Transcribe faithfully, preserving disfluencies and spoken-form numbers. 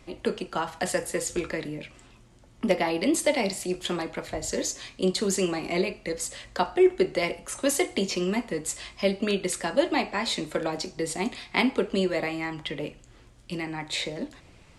to kick off a successful career. The guidance that I received from my professors in choosing my electives, coupled with their exquisite teaching methods, helped me discover my passion for logic design and put me where I am today. In a nutshell,